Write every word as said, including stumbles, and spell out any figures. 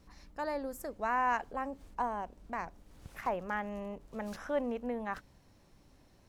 ก็เลยรู้สึกว่าร่างเอ่อแบบไขมันมันขึ้นนิดนึงอะ